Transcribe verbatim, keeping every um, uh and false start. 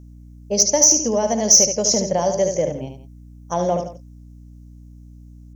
Està situada en el sector central del terme, al nord.